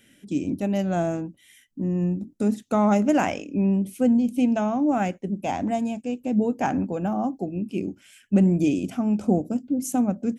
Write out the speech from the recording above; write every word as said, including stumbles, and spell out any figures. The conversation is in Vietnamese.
chuyện, cho nên là ừm, tôi coi. Với lại ừm, phim phim đó ngoài tình cảm ra nha, cái cái bối cảnh của nó cũng kiểu bình dị thân thuộc á, tôi sao mà tôi